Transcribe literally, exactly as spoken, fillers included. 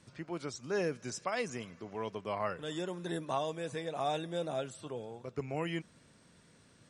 People just live despising the world of the heart. 여러분들이 마음의 세계를 알면 알수록 But the more you